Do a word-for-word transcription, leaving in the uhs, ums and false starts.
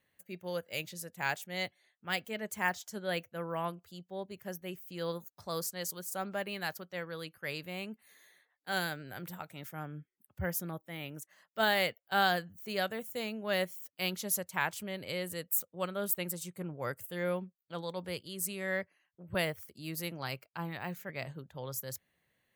people with anxious attachment might get attached to like the wrong people because they feel closeness with somebody and that's what they're really craving. Um, I'm talking from personal things. But uh, the other thing with anxious attachment is it's one of those things that you can work through a little bit easier with using like, I, I forget who told us this.